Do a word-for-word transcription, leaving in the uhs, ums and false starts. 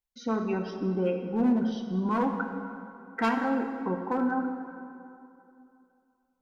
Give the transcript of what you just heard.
episodios de Gunsmoke, Carroll O'Connor